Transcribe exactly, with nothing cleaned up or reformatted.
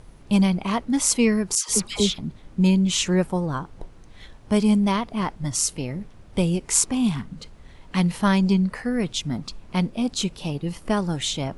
In an atmosphere of suspicion, men shrivel up. But in that atmosphere, they expand and find encouragement and educative fellowship.